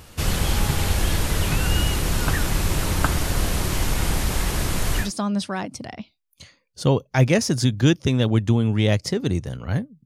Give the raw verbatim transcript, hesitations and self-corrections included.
Just on this ride today. So I guess it's a good thing that we're doing reactivity then, right?